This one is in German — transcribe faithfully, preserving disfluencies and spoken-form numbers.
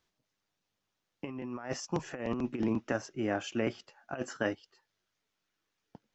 In den meisten Fällen gelingt das eher schlecht als recht.